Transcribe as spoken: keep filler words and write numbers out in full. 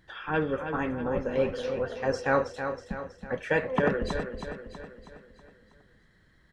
High refined mosaics for what has helped. I track Jervis.